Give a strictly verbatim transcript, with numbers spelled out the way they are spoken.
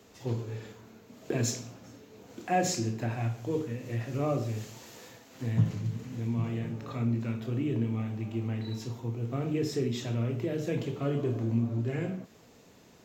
خب اصل, اصل تحقق احراز نمایند کاندیداتوری نمایندگی مجلس خبرگان یه سری شرایطی هستن که کاری به بومی بودن